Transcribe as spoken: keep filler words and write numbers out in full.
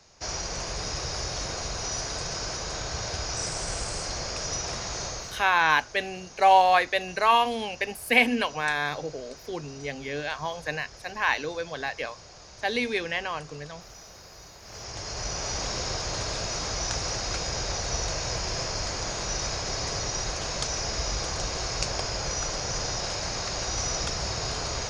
ขาดเป็นรอยเป็นร่องเป็นเส้นออกมาโอ้โฮฝุ่นอย่างเยอะอะห้องฉันน่ะฉันถ่ายรูปไว้หมดแล้วเดี๋ยวฉันรีวิวแน่นอนคุณไม่ต้อง